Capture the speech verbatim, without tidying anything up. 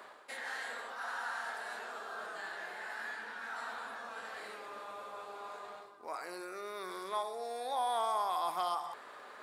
وإن الله